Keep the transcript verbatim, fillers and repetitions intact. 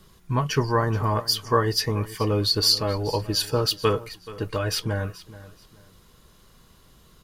Much of Rinehart's writing follows the style of his first book, "The Dice Man".